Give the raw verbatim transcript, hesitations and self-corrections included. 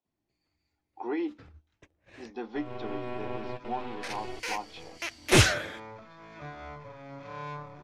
Great is the victory that is won without bloodshed.